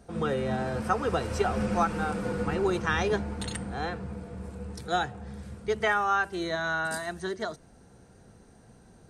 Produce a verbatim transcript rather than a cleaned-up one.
mười sáu mười bảy triệu con máy uôi thái cơ. Đấy. Rồi, tiếp theo thì em giới thiệu